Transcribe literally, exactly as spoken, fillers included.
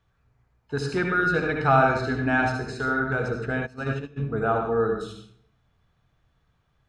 The skippers and Nakata's gymnastics served as a translation without words.